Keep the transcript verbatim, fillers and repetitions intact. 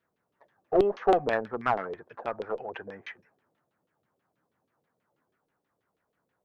All four men were married at the time of her ordination.